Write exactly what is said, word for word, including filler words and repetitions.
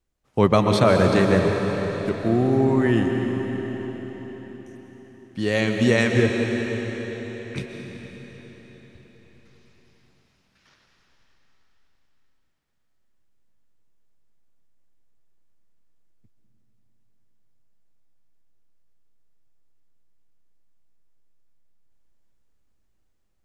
Hoy vamos a ver a Jay Leno. Yo- Uy, bien, bien, bien.